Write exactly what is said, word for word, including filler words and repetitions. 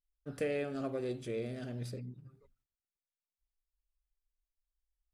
una roba del genere, mi sembra.